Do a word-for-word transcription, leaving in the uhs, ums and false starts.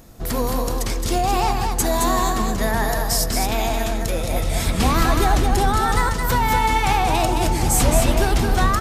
Can't understand it. Now you're gonna fade. Say goodbye.